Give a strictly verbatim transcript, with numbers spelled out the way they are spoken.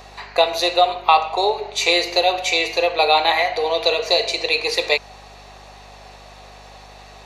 कम से कम आपको छः तरफ छः तरफ लगाना है, दोनों तरफ से अच्छी तरीके से पैक